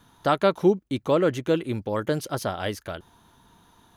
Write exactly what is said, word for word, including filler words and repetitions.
ताका खूब ecological importance आसा आयजकाल.